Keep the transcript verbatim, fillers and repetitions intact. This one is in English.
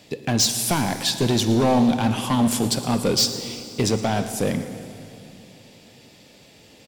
as fact that is wrong and harmful to others is a bad thing.